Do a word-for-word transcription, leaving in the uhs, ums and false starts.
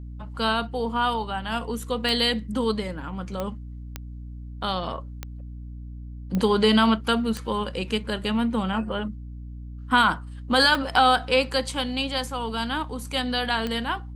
आपका पोहा होगा ना, उसको पहले धो देना, मतलब आ, धो देना मतलब उसको एक एक करके मत धोना पर। हाँ, मतलब अ, एक छन्नी जैसा होगा ना, उसके अंदर डाल देना।